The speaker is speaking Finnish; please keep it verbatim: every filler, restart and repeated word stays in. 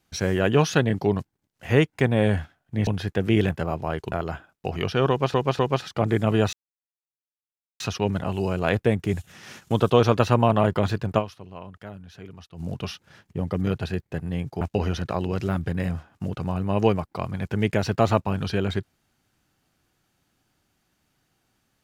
Se, ja jos se niin kuin heikkenee, niin on sitten viilentävä vaikutus täällä Pohjois-Euroopassa, Euroopassa, Skandinaviassa, Suomen alueella etenkin, mutta toisaalta samaan aikaan sitten taustalla on käynnissä ilmastonmuutos, jonka myötä sitten niin kuin pohjoiset alueet lämpenee muuta maailmaa voimakkaammin, että mikä se tasapaino siellä sitten